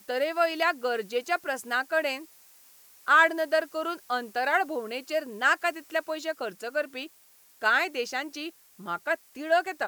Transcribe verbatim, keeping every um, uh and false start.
धर्तरेवयल्या गरजेच्या प्रस्नांकडेन आडनदर करून अंतराळ भोंवडेचेर नाका तितले पयशे खर्च करपी कांय देशांची म्हाका तिडक येता.